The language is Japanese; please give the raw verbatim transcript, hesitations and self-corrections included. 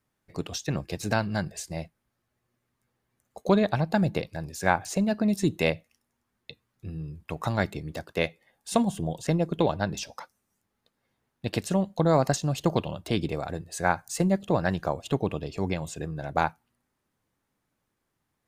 としての決断なんですね。ここで改めてなんですが、戦略についてうんと考えてみたくて、そもそも戦略とは何でしょうか。で結論、これは私の一言の定義ではあるんですが、戦略とは何かを一言で表現をするならば、